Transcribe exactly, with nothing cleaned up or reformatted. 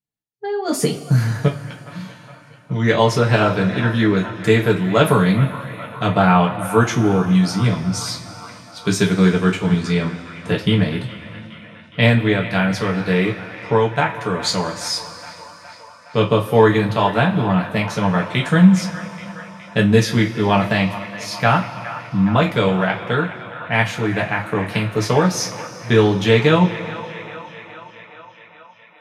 We'll see. We also have an interview with David Levering about virtual museums, specifically the virtual museum that he made. And we have Dinosaur of the Day, Probacterosaurus. But before we get into all that, we want to thank some of our patrons. And this week we want to thank Scott, Mycoraptor, Ashley the Acrocanthosaurus, Bill Jago,